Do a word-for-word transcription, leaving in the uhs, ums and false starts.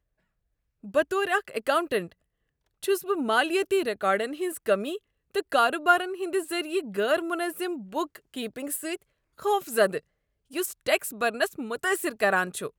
بطور اکھ اکاونٹنٹ، چھس بہٕ مالیٲتی ریکارڈن ہنٛز کمی تہٕ کارٕبارن ہنٛدِ ذریعہٕ غیر منظم بُک کیپنگ سۭتۍ خوفزدہ یُس ٹیکس برنس متٲثر کران چھ۔